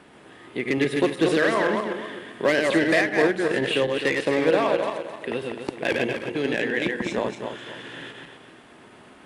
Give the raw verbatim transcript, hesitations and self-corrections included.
You can just flip this around, run it through backwards, and she'll take some of it out. Because I've been doing that already. So